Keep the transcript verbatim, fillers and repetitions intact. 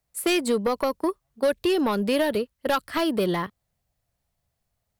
ସେ ଯୁବକକୁ ଗୋଟିଏ ମନ୍ଦିରରେ ରଖାଇଦେଲା।